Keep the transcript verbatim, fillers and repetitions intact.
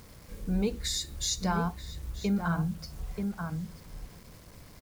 Miksch starb im Amt. Im Amt.